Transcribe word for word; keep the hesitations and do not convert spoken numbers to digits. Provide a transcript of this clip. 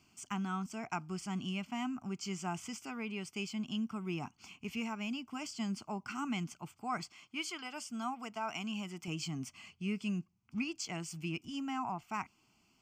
announcer at Busan E F M, which is a sister radio station in Korea. If you have any questions or comments, of course, you should let us know without any hesitations. You can reach us via email or fax